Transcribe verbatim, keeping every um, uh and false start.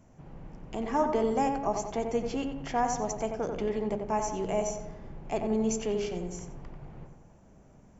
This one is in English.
and how the lack of strategic trust was tackled during the past U S administrations.